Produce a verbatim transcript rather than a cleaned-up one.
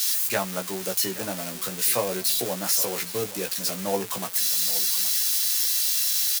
gamla goda tiderna när de kunde förutspå nästa års budget med noll komma